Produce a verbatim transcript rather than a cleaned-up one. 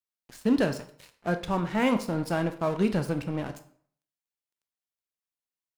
sind das? Äh, Tom Hanks und seine Frau Rita sind schon mehr als